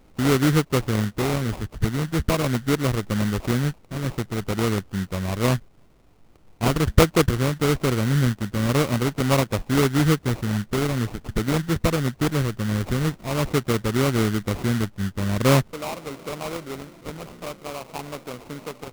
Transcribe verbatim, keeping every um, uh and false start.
Yo dice que se entregan los expedientes para emitir las recomendaciones a la Secretaría de Quintana Roo. Al respecto, el presidente de este organismo en Quintana Roo, Enrique Mora Castillo, dice que se integran los expedientes para emitir las recomendaciones a la Secretaría de Educación de Quintana Roo. Hablar del tema de hemos estado trabajando con cinco